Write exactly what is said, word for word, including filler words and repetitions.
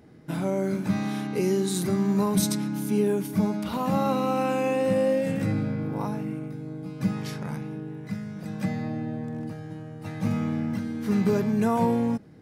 Her is the most fearful part. Why try? But no.